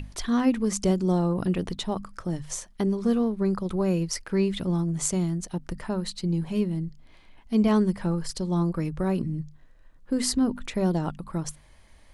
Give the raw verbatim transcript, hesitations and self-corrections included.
Tide was dead low under the chalk cliffs, and the little wrinkled waves grieved along the sands up the coast to New Haven, and down the coast along Great Brighton, whose smoke trailed out across